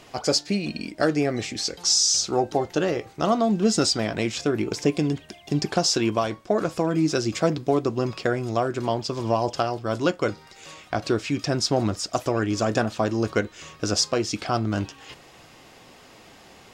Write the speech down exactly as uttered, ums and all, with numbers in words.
Fox S P, R D M issue six. Report today. An unknown businessman, age thirty, was taken into custody by port authorities as he tried to board the blimp carrying large amounts of a volatile red liquid. After a few tense moments, authorities identified the liquid as a spicy condiment